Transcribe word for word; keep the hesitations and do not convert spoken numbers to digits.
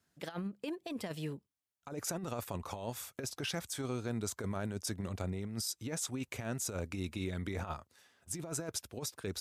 Gramm im Interview. Alexandra von Korff ist Geschäftsführerin des gemeinnützigen Unternehmens Yes We Cancer G GmbH. Sie war selbst Brustkrebs